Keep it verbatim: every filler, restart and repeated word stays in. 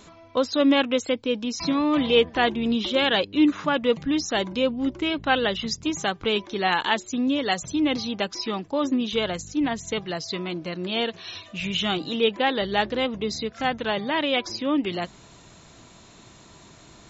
Au sommaire de cette édition, l'État du Niger, une fois de plus, a débouté par la justice après qu'il a assigné la synergie d'action cause Niger à SYNASEB la semaine dernière, jugeant illégale la grève de ce cadre. La réaction de la